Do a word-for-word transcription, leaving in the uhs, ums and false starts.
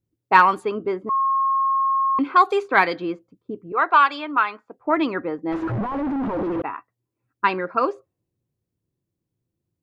balancing business and healthy strategies to keep your body and mind supporting your business rather than holding it back. I'm your host,